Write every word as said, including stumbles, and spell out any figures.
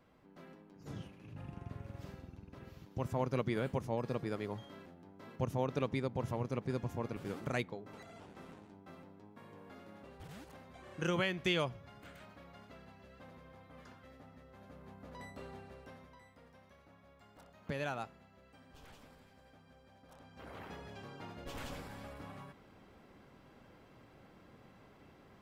Por favor te lo pido, eh. Por favor te lo pido, amigo. Por favor te lo pido, por favor te lo pido, por favor te lo pido. Raikou. Rubén, tío. Pedrada.